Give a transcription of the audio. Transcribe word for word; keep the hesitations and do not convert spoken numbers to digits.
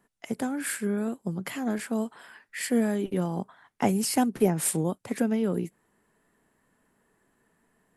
哎，当时我们看的时候是有，哎，像蝙蝠，它专门有一